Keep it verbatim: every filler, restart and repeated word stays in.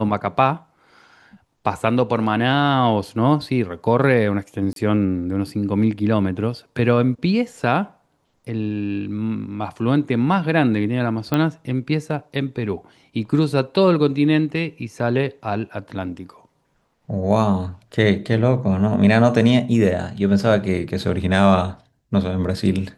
Macapá, pasando por Manaos, ¿no? Sí, recorre una extensión de unos cinco mil kilómetros, pero empieza, el m- afluente más grande que tiene el Amazonas, empieza en Perú y cruza todo el continente y sale al Atlántico. Wow, qué, qué loco, ¿no? Mira, no tenía idea. Yo pensaba que, que se originaba, no sé, en Brasil.